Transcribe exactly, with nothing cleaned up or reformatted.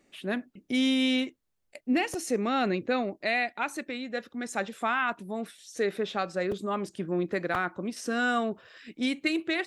né? E nessa semana, então, é, a C P I deve começar de fato, vão ser fechados aí os nomes que vão integrar a comissão, e tem